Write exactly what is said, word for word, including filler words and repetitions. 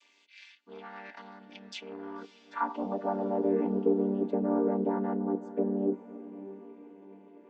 We are um, into talking with one another and giving each other a rundown on what's beneath